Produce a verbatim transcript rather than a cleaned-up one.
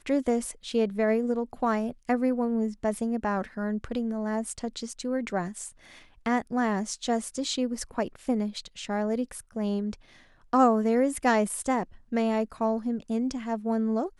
After this, she had very little quiet. Everyone was buzzing about her and putting the last touches to her dress. At last, just as she was quite finished, Charlotte exclaimed, "Oh, there is Guy's step. May I call him in to have one look?"